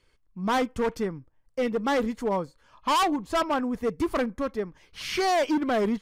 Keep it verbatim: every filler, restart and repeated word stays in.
my totem and my rituals? How would someone with a different totem share in my rituals?